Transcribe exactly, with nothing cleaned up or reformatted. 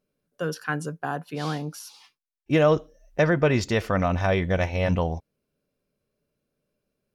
those kinds of bad feelings. You know, everybody's different on how you're going to handle